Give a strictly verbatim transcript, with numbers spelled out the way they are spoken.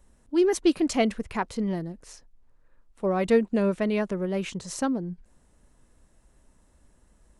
We must be content with Captain Lennox, for I don't know of any other relation to summon.